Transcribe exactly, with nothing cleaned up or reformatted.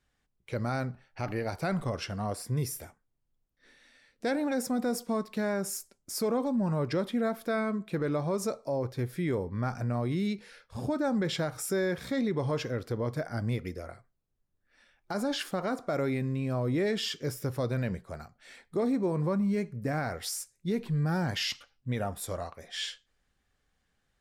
که من حقیقتاً کارشناس نیستم. در این قسمت از پادکست سراغ مناجاتی رفتم که به لحاظ عاطفی و معنایی خودم به شخصه خیلی باهاش ارتباط عمیقی دارم. ازش فقط برای نیایش استفاده نمی کنم. گاهی به عنوان یک درس، یک مشق میرم سراغش.